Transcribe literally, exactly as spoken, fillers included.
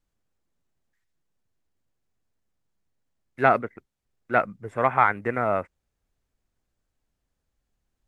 لا بس لا بصراحة عندنا.